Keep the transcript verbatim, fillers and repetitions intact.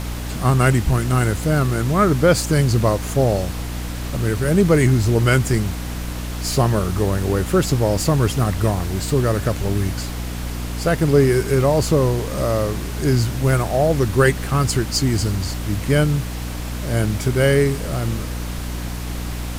on ninety point nine F M. And one of the best things about fall, I mean, for anybody who's lamenting summer going away, first of all, summer's not gone. We still got a couple of weeks. Secondly, it also uh, is when all the great concert seasons begin. And today I'm